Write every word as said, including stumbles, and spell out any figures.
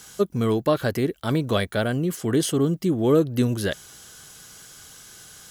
वळख मेळोवपाखातीर आमी गोंयकारांनी फुडें सरून ती वळख दिवंक जाय.